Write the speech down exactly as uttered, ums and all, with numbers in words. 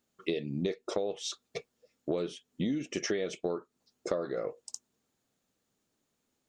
in Nikolsk was used to transport cargo.